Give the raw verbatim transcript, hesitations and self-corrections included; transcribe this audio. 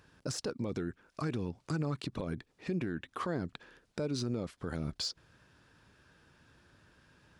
A stepmother, idle, unoccupied, hindered, cramped, that is enough, perhaps.